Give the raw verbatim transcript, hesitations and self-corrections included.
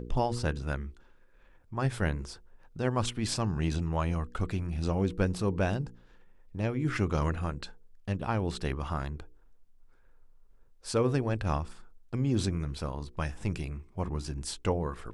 Paul said to them, "My friends, there must be some reason why your cooking has always been so bad. Now you shall go and hunt, and I will stay behind." So they went off, amusing themselves by thinking what was in store for